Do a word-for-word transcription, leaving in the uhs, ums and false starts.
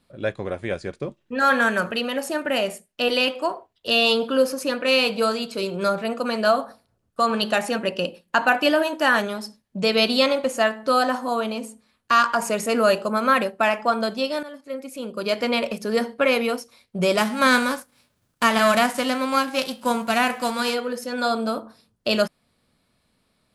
la ecografía, ¿cierto? No, no, no. Primero siempre es el eco, e incluso siempre yo he dicho y nos he recomendado comunicar siempre que a partir de los veinte años deberían empezar todas las jóvenes a hacerse lo eco mamario para cuando lleguen a los treinta y cinco ya tener estudios previos de las mamas a la hora de hacer la mamografía y comparar cómo ha ido evolucionando el